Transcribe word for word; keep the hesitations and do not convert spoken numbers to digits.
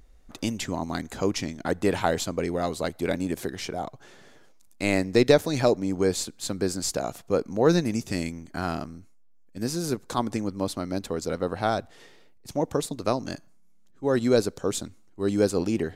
into online coaching, I did hire somebody where I was like, dude, I need to figure shit out. And they definitely helped me with some business stuff. But more than anything, um, and this is a common thing with most of my mentors that I've ever had, it's more personal development. Who are you as a person? Who are you as a leader?